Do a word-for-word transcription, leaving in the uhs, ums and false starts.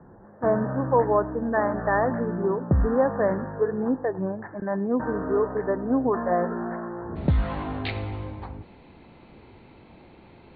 Thank you for watching the entire video. Dear friends, we'll meet again in a new video with a new hotel.